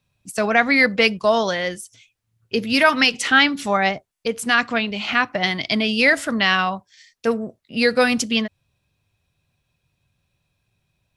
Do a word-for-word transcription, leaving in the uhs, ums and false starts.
So whatever your big goal is, if you don't make time for it, it's not going to happen. And a year from now, the you're going to be in